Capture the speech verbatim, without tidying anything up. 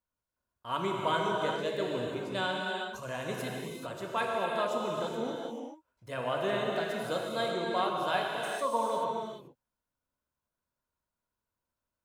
आमी बांदून घेतल्या त्या वणटींतल्यान खऱ्यांनीच एक उदकाचें पायप व्हांवता अशें म्हणटा तूं? देवादयेन ताची जतनाय घेवपाक जाय तस्सो गवंडो तो.